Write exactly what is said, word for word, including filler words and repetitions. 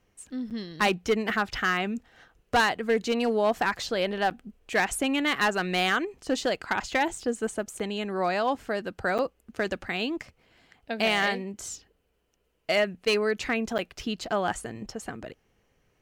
Mm-hmm. I didn't have time. But Virginia Woolf actually ended up dressing in it as a man. So she like cross-dressed as the Subsinian royal for the pro for the prank. Okay. And uh, they were trying to like teach a lesson to somebody.